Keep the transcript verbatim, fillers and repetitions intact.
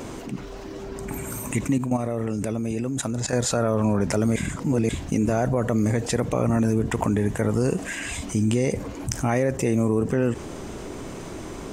கிட்னிகுமார் அவர்களின் தலைமையிலும் சந்திரசேகர் சார் அவர்களுடைய தலைமையிலும் இந்த ஆர்ப்பாட்டம் மிகச்சிறப்பாக நடந்துவிட்டு கொண்டிருக்கிறது. இங்கே ஆயிரத்தி ஐநூறு உறுப்பினர்கள்